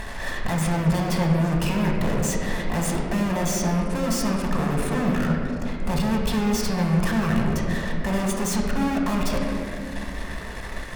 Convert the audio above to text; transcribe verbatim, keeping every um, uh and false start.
as inventive new characters, as the earnest and philosophical reformer that he appears to mankind, but as the supreme artist